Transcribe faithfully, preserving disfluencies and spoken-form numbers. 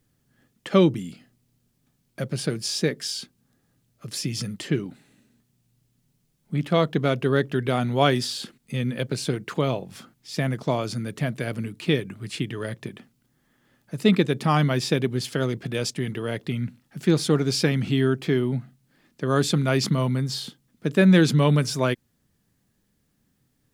Toby, Episode six of Season two. We talked about director Don Weiss in Episode twelve, Santa Claus and the tenth Avenue Kid, which he directed. I think at the time I said it was fairly pedestrian directing. I feel sort of the same here, too. There are some nice moments, but then there's moments like